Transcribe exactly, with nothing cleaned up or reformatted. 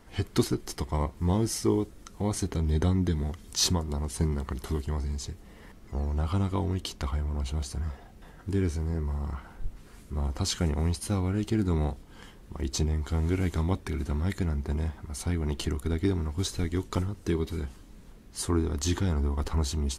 ヘッドセットとかマウスを合わせた値段でもいちまんななせんなんかに届きませんし、もうなかなか思い切った買い物をしましたね。でですね、まあまあ確かに音質は悪いけれども、まあ、いちねんかんぐらい頑張ってくれたマイクなんてね、まあ、最後に記録だけでも残してあげようかなっていうことで、それでは次回の動画楽しみにして